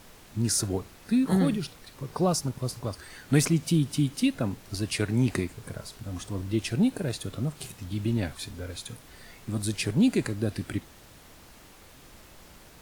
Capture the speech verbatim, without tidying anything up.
не свой. Ты mm-hmm. ходишь, типа, классно, классно, классно. Но если идти, идти, идти там за черникой как раз, потому что вот где черника растет, она в каких-то гибенях всегда растет. И вот за черникой, когда ты при